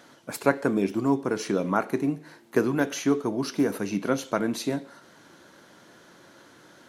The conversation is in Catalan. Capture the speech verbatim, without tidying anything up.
Es tracta més d'una operació de màrqueting que d'una acció que busqui afegir transparència